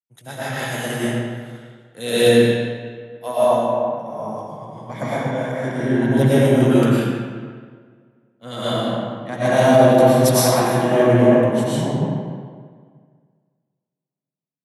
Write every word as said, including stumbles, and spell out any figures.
ممكن تعمل الحاجة دي. آآ آه، آه، باحب آه، آه، يعني أنا كنت باسمع